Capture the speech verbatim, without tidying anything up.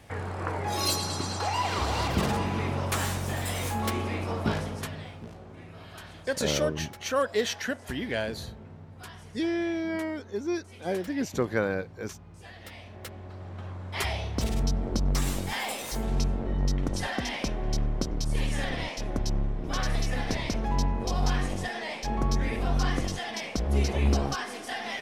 It's a short, um, short-ish trip for you guys. Yeah, is it? I think it's still kind of.